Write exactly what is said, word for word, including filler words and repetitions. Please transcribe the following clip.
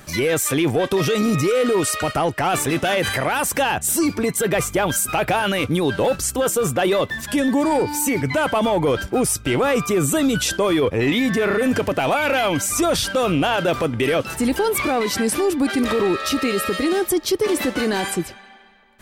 Если вот уже неделю с потолка слетает краска, сыплется гостям в стаканы, неудобства создает, в «Кенгуру» всегда помогут. Успевайте за мечтою. Лидер рынка по товарам все, что надо, подберет. Телефон справочной службы «Кенгуру» четыреста тринадцать четыреста тринадцать.